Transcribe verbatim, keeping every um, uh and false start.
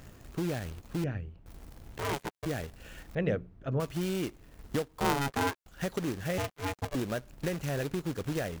ผู้ใหญ่ผู้ใหญ่ผู้ใหญ่งั้นเดี๋ยวเอาเป็นว่าพี่ยกกูให้คนอื่นให้อื่นมาเล่นแทนแล้วก็พี่คุยกับผู้ใหญ่